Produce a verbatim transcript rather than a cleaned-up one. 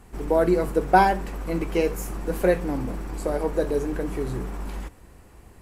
The body of the bat indicates the fret number. So I hope that doesn't confuse you.